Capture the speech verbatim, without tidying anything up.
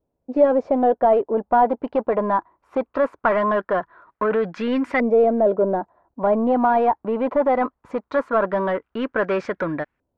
വാണിജ്യാവശ്യങ്ങൾക്കായി ഉൽപ്പാദിപ്പിക്കപ്പെടുന്ന citrus പഴങ്ങൾക്ക് ഒരു gene സഞ്ചയം നൽകുന്ന വന്യമായ വിവിധതരം സിട്രസ് വർഗ്ഗങ്ങൾ ഈ പ്രദേശത്തുണ്ട്.